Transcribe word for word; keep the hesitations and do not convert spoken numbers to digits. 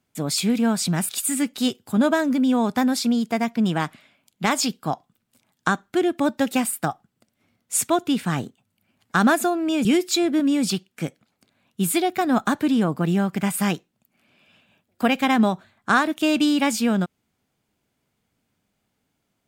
を終了します。引き続きこの番組をお楽しみいただくには、ラジコ、Apple Podcast、Spotify、Amazon Music、YouTube Music、いずれかのアプリをご利用ください。これからも アールケービー ラジオの